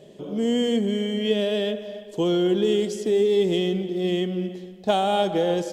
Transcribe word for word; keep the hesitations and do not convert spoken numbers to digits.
Mühe, fröhlich sind im Tageslicht